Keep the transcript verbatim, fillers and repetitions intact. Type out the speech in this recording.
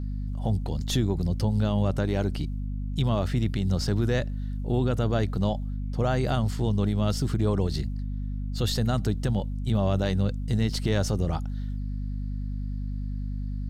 香港、中国のトンガンを渡り歩き、今はフィリピンのセブで大型バイクのトライアンフを乗り回す不良老人。そして何といっても今話題の エヌエイチケー 朝ドラ